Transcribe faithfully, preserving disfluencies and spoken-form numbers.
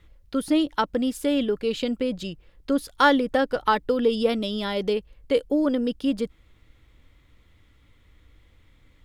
तुसें ई अपनी स्हेई लोकेशन भेजी तुस हाली तक आटो लेइयै नेईं आए दे ते हून मिक्की जि